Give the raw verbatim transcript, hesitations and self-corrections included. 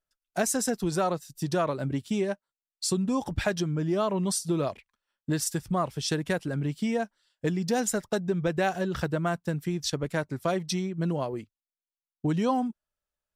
أسست وزارة التجارة الأمريكية صندوق بحجم مليار ونص دولار للاستثمار في الشركات الأمريكية اللي جالسة تقدم بدائل خدمات تنفيذ شبكات الفايف جي من هواوي. واليوم